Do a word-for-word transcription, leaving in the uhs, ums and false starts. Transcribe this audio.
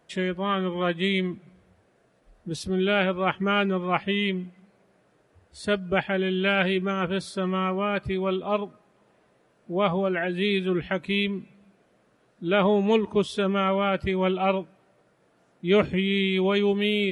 الشيطان الرجيم. بسم الله الرحمن الرحيم. سبح لله ما في السماوات والأرض وهو العزيز الحكيم. له ملك السماوات والأرض يحيي ويميت